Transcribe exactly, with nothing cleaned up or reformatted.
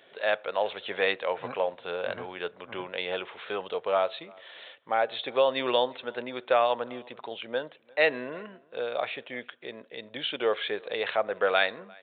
de app en alles wat je weet over ja. klanten en ja. hoe je dat moet doen en je hele fulfillment operatie. Maar het is natuurlijk wel een nieuw land met een nieuwe taal, met een nieuw type consument. En uh, als je natuurlijk in, in Düsseldorf zit en je gaat naar Berlijn,